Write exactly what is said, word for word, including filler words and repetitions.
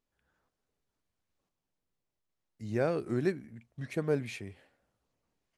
Ya öyle mükemmel bir şey.